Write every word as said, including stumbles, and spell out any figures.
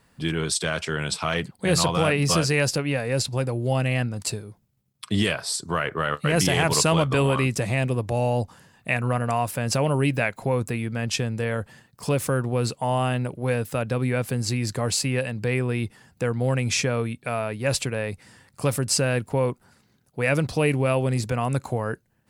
due to his stature and his height. He has and all to play. That, he but, says he has to. Yeah, he has to play the one and the two. Yes, right, right. right. He has Be to have to some ability to handle the ball and run an offense. I want to read that quote that you mentioned there. Clifford was on with uh, W F N Z's Garcia and Bailey, their morning show uh, yesterday. Clifford said, quote, "We haven't played well when he's been on the court.